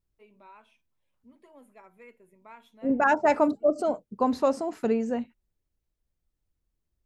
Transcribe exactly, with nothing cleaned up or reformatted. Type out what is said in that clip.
embaixo. Não tem umas gavetas embaixo, né? Embaixo é como se fosse um, como se fosse um freezer.